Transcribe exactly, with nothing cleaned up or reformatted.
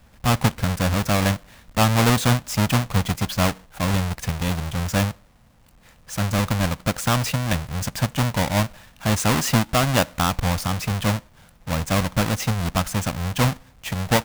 包括強制口罩令，但莫里遜始終拒絕接受，否認疫情嘅嚴重性。新州今日錄得三千零五十七宗個案，係首次單日打破三千宗。維州錄得一千二百四十五宗，全國